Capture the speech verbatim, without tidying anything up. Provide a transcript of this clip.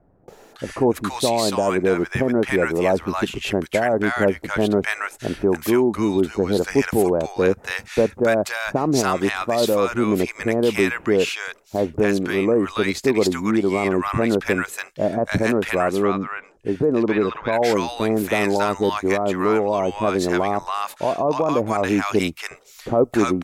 Of course, he signed over there with Penrith. He had a relationship with Trent Barrett, who coached for Penrith, and Phil Gould, who was the head of football out there. But uh, somehow this photo of him in a Canterbury shirt has been released, but he's still got a year to run on Penrith, and, uh, at Penrith rather. And there's been a little bit of trolling. Fans don't like it. Jerome Luai having a laugh. I, I wonder how he can cope with his